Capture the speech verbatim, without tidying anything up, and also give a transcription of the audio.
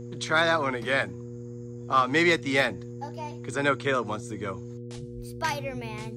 Try that one again. Uh, maybe at the end. Okay. Because I know Caleb wants to go. Spider-Man.